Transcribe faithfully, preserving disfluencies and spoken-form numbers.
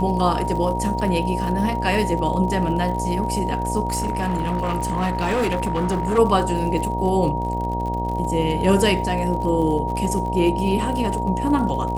뭔가 이제 뭐 잠깐 얘기 가능할까요? 이제 뭐 언제 만날지 혹시 약속 시간 이런 거랑 정할까요? 이렇게 먼저 물어봐 주는 게 조금 이제 여자 입장에서도 계속 얘기하기가 조금 편한 것 같아요.